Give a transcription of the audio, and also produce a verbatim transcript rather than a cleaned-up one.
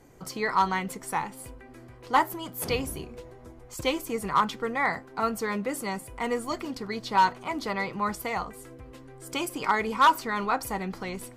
to your online success. Let's meet Stacy. Stacy is an entrepreneur, owns her own business, and is looking to reach out and generate more sales. Stacy already has her own website in place